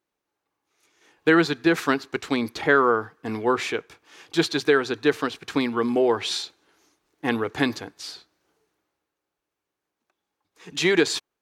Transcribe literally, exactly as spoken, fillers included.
There is a difference between terror and worship, just as there is a difference between remorse and repentance. Judas